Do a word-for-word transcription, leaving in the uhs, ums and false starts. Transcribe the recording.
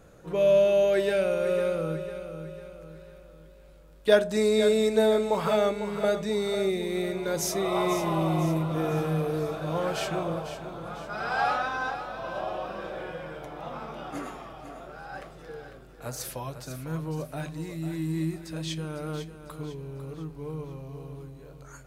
باید گر دین محمدی نصیب ما شد از فاطمه و علی تشکر باید.